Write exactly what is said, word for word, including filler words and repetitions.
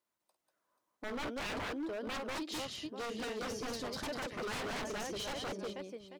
En automne, Norwich devient une destination très populaire grâce à ses chefs ateliers.